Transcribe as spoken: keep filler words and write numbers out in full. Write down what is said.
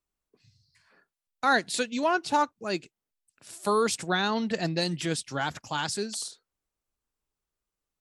All right. So you want to talk like first round and then just draft classes?